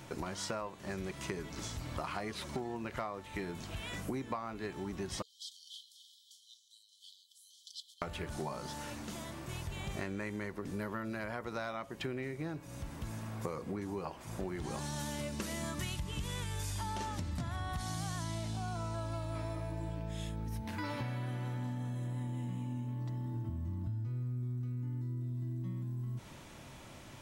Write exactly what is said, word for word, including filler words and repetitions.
Myself and the kids, the high school and the college kids, we bonded and we did something. Project was, and they may never, never have that opportunity again, but we will, we will.